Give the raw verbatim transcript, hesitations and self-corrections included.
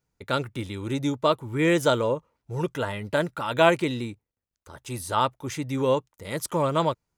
गिरायकांक डिलिव्हरी दिवपाक वेळ जालो म्हूण क्लायंटान कागाळ केल्ली, ताची जाप कशी दिवप तेंच कळना म्हाका.